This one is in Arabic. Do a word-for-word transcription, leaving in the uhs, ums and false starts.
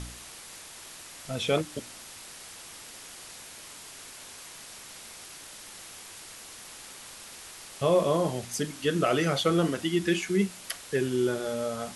عشان اه اه هتسيب الجلد عليها عشان لما تيجي تشوي